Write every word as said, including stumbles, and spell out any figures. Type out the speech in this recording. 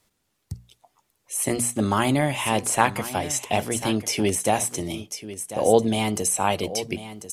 Since the miner had sacrificed everything to his destiny, the old man decided to be